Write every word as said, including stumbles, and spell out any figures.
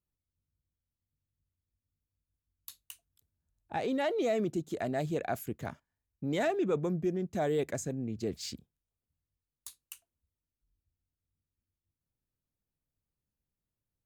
A ina Niamey take a nahiyar Afirka? Niamey babban birnin tarayyar ƙasar Nijar ce.